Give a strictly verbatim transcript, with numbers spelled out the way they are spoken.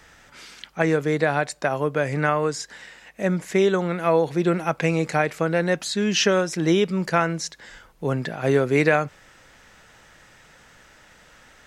Ayurveda hat darüber hinaus Empfehlungen auch, wie du in Abhängigkeit von deiner Psyche leben kannst. Und Ayurveda